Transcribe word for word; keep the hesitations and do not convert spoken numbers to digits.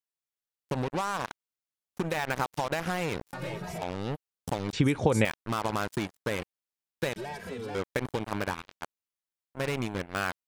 สมมุติว่าคุณแดนนะครับเขาได้ให้ของของชีวิตคนเนี่ยมาประมาณสี่เศษเศษแรกคือเป็นคนธรรมดาครับไม่ได้มีเงินมาก